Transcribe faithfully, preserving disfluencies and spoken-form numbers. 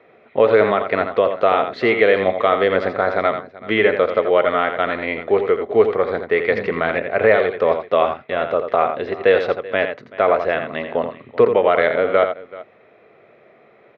osakemarkkinat tuottaa Siegelin mukaan viimeisen kaksisataaviisitoista vuoden aikana niin kuusi pilkku kuusi prosenttia keskimäärin reaalituottoa. Ja, tota, ja sitten jos sä menet tällaiseen niin kuin turbovaria